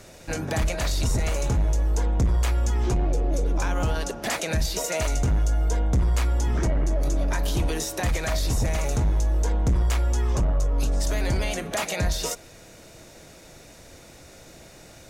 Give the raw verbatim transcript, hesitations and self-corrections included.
I'm back and now she saying, I roll up the pack and now she saying, I keep it a stack and now she saying, spend and made it back and now she saying.